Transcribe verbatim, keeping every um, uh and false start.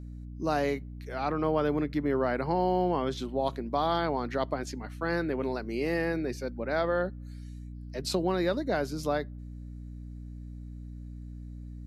Like, I don't know why they wouldn't give me a ride home. I was just walking by. I want to drop by and see my friend. They wouldn't let me in. They said whatever. And so one of the other guys is like,